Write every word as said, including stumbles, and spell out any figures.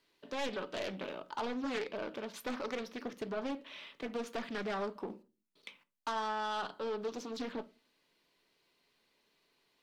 to je jedno, to je jedno, jo. Ale můj teda vztah, o kterém se jako chci bavit, tak byl vztah na dálku. A byl to samozřejmě chlap,